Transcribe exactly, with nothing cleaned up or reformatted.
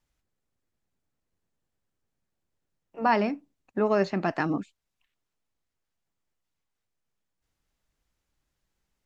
Vale, luego desempatamos.